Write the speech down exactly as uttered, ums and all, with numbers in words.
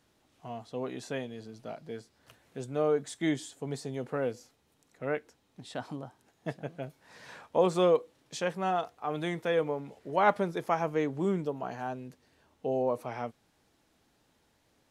Ah, so what you're saying is, is that there's, there's no excuse for missing your prayers, correct? Inshallah. Inshallah. Also, Shaykhna, I'm doing tayammum. What happens if I have a wound on my hand, or if I have